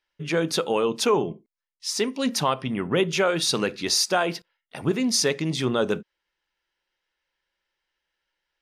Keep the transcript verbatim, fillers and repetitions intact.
Joe to Oil tool. Simply type in your rego, select your state, and within seconds you'll know the